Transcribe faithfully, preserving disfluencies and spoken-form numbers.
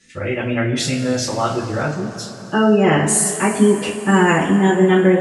right? I mean, are you seeing this a lot with your athletes? Oh, yes. I think, uh, you know, the number